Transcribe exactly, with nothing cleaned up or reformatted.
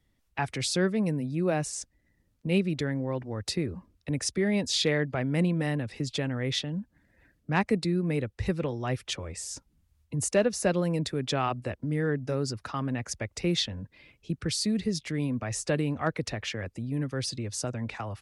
after serving in the U S Navy during World War Two, an experience shared by many men of his generation, McAdoo made a pivotal life choice. Instead of settling into a job that mirrored those of common expectation, he pursued his dream by studying architecture at the University of Southern California.